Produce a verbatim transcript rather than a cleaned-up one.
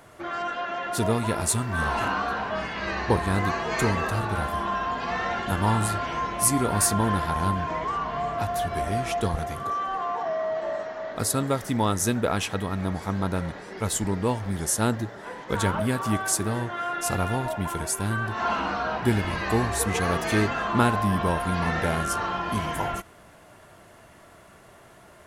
صدای اذان می‌آید. باید جلوتر برویم. نماز زیر آسمان حرم عطر بهشت دارد انگار. اصلا وقتی مؤذن به اشهد ان محمدن رسول الله میرسد و جمعیت یک صدا صلوات میفرستند، دلمان قرص میشود که مردی باقی مانده از این قوم.